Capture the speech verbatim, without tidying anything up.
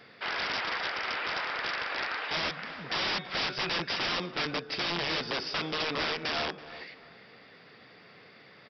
President Trump and the team he is assembling right now